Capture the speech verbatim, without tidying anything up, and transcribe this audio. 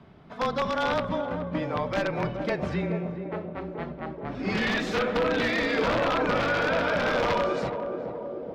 Φωτογράφου πίνω βερμούτ και τζιν. Είσαι πολύ ωραίος.